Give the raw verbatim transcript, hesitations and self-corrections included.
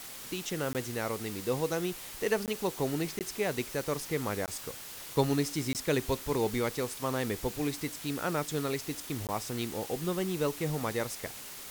týčená medzinárodnými dohodami, teda vzniklo komunistické a diktatorské Maďarsko. Komunisti získali podporu obyvateľstva najmä populistickým a nacionalistickým hlásaním o obnovení Veľkého Maďarska.